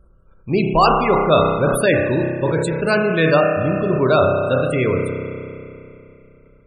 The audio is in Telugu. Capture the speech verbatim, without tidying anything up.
మీ పార్క్ యొక్క వెబ్సైట్కు ఒక చిత్రాన్ని లేదా లింకును కూడా జత చేయవచ్చు.